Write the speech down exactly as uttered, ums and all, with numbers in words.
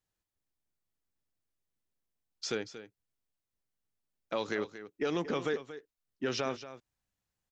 Sim, é horrível. Eu nunca vi. Eu já